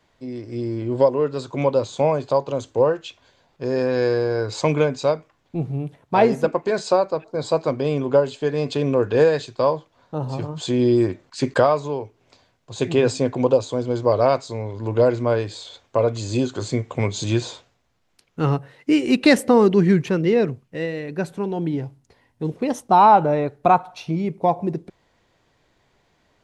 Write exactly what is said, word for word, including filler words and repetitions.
e, e o valor das acomodações, tal, transporte, é, são grandes, sabe? Uhum. Aí Mas, dá pra pensar, dá pra pensar também em lugares diferentes aí no Nordeste e tal. Se, aham, se, se caso você queira uhum. assim acomodações mais baratas, uns lugares mais paradisíacos, assim, como se diz. Aham. E, e questão do Rio de Janeiro, é, gastronomia. Eu não conheço nada, é prato típico, qual a comida